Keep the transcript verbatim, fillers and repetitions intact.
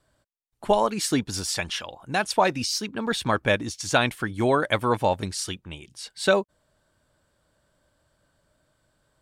Quality sleep is essential, and that's why the Sleep Number Smart Bed is designed for your ever-evolving sleep needs. So,